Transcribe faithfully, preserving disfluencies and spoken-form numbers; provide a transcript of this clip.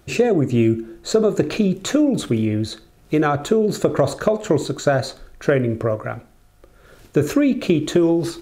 share with you some of the key tools we use in our Tools for Cross-Cultural Success training program. The three key tools